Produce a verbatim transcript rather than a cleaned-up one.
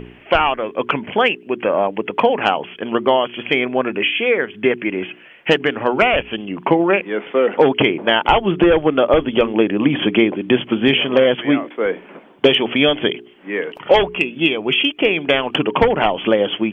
filed a, a complaint with the uh, with the courthouse in regards to saying one of the sheriff's deputies had been harassing you, correct? Yes, sir. Okay. Now, I was there when the other young lady, Lisa, gave the disposition last week. That's your fiance? Yes. Okay, yeah. Well, she came down to the courthouse last week